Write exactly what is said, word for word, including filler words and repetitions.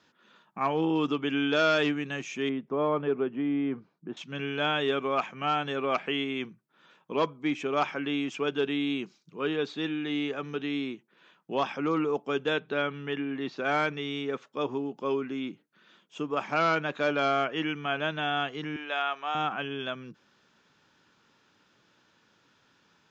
أعوذ بالله من الشيطان الرجيم بسم الله الرحمن الرحيم رب اشرح لي صدري ويسر لي أمري واحلل عقدة من لساني يفقه قولي سبحانك لا علم لنا إلا ما علمتنا